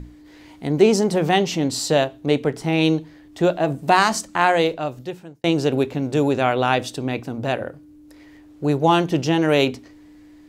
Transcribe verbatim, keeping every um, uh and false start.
And these interventions uh, may pertain to a vast array of different things that we can do with our lives to make them better. We want to generate